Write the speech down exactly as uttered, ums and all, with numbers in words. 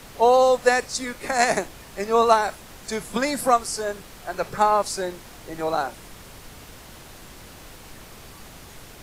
all that you can in your life to flee from sin and the power of sin in your life.